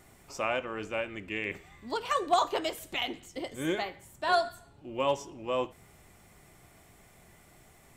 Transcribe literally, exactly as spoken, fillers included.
side, or is that in the game? Look how welcome is spent. spent. Spelt. Well, well.